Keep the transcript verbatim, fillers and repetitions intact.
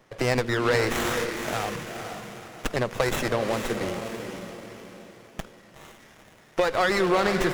at the end of your race um, in a place you don't want to be. But are you running to